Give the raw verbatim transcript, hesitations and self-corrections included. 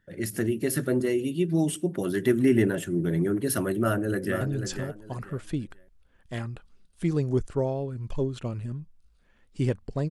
इस तरीके से बन जाएगी कि वो उसको पॉजिटिवली लेना शुरू करेंगे, उनके समझ में आने लग जाएगा। Needed help on her feet, and feeling withdrawal imposed on him, he had blanked